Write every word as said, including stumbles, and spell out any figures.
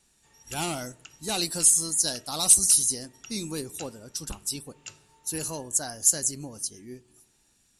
然而，亚历克斯在达拉斯期间并未获得出场机会，最后在赛季末解约。